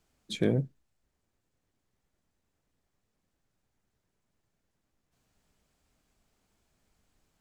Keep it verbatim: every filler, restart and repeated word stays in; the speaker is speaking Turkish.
Şey.